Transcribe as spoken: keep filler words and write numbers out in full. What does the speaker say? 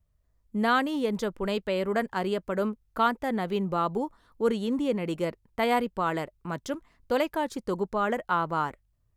நானி என்ற புனைப்பெயருடன் அறியப்படும் காந்தா நவீன் பாபு ஒரு இந்திய நடிகர், தயாரிப்பாளர் மற்றும் தொலைக்காட்சி தொகுப்பாளர் ஆவார்.